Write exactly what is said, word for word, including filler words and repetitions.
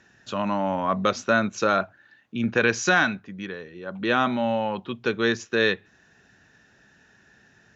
sono abbastanza interessanti, direi. Abbiamo tutte queste